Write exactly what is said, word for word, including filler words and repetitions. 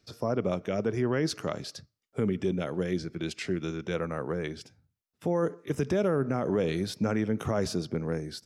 testified about God that he raised Christ, whom he did not raise, if it is true that the dead are not raised. For if the dead are not raised, not even Christ has been raised.